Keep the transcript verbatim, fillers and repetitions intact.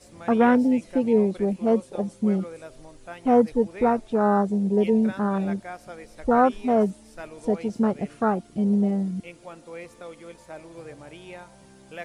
Around these figures were heads of snakes, heads with black jaws and glittering eyes, twelve heads such as might affright any man.